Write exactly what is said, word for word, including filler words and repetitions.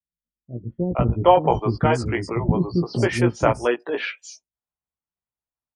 At the top of the skyscraper was a suspicious satellite dish.